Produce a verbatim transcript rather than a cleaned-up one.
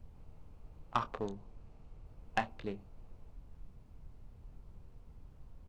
apple, epley.